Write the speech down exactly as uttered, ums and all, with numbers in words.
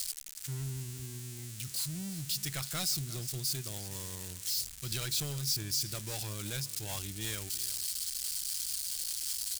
Hum, du coup, vous quittez Carcasse et vous enfoncez dans euh, votre direction. Hein, c'est d'abord euh, l'est pour arriver au...